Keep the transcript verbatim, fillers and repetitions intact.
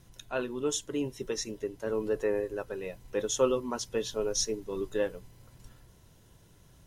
Algunos príncipes intentaron detener la pelea, pero solo más personas se involucraron.